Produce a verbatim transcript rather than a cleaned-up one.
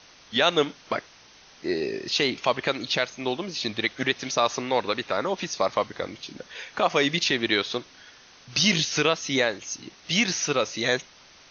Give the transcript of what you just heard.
Yanım bak e, şey fabrikanın içerisinde olduğumuz için direkt üretim sahasının orada bir tane ofis var fabrikanın içinde. Kafayı bir çeviriyorsun. Bir sıra C N C. Bir sıra C N C.